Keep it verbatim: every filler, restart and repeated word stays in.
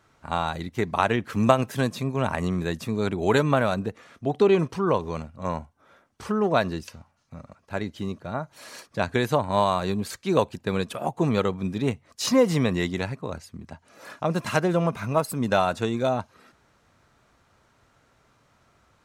아, 이렇게 말을 금방 트는 친구는 아닙니다. 이 친구가 그리고 오랜만에 왔는데 목도리는 풀러 그거는. 어. 풀로가 앉아 있어. 어, 다리 기니까. 자, 그래서 어, 요즘 습기가 없기 때문에 조금 여러분들이 친해지면 얘기를 할 것 같습니다. 아무튼 다들 정말 반갑습니다. 저희가